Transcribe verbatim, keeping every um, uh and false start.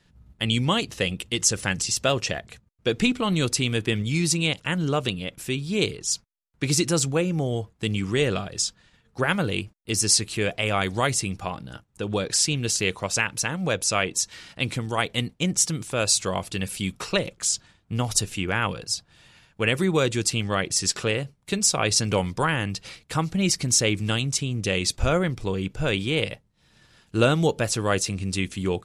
And you might think it's a fancy spell check, but people on your team have been using it and loving it for years, because it does way more than you realise. Grammarly is a secure A I writing partner that works seamlessly across apps and websites and can write an instant first draft in a few clicks, not a few hours. When every word your team writes is clear, concise and on brand, companies can save nineteen days per employee per year. Learn what better writing can do for your